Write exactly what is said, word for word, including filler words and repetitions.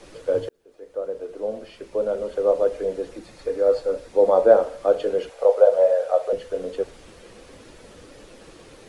pe aceste sectoare de drum și până nu se va face o investiție serioasă vom avea aceleși probleme atunci când încep